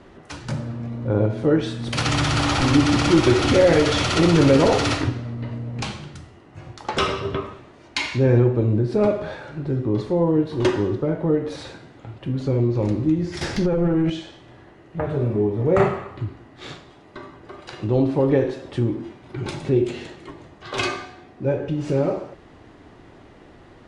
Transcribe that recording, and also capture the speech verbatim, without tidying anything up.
Uh, first, you need to put the carriage in the middle. Then open this up. This goes forwards, this goes backwards. Two thumbs on these levers. Button goes away. Don't forget to take that piece out.